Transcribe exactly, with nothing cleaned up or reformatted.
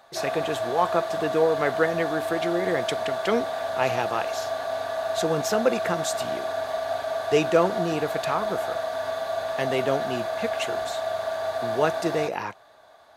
I can just walk up to the door of my brand new refrigerator and tunk, tunk, tunk, I have ice. So when somebody comes to you, they don't need a photographer and they don't need pictures. What do they act